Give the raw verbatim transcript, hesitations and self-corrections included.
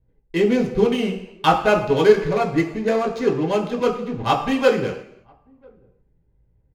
M S Dhoni আর তার দলের খেলা দেখতে যাওয়ার চেয়ে রোমাঞ্চকর কিছু ভাবতেই পারি না।